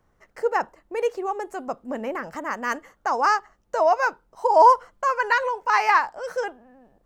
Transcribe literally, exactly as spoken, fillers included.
คือแบบไม่ได้คิดว่ามันจะแบบเหมือนในหนังขนาดนั้นแต่ว่าแต่ว่าแบบโหตอนมันนั่งลงไปอ่ะก็คือ